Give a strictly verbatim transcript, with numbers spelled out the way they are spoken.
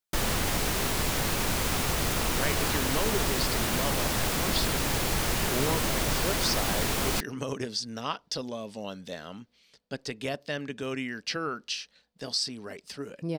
Right? If your motive is to love on that person, or on the flip side, if your motive's not to love on them, but to get them to go to your church, they'll see right through it. Yeah.